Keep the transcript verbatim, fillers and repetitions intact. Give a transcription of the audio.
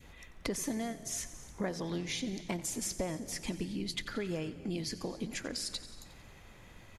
Dissonance, resolution, and suspense can be used to create musical interest.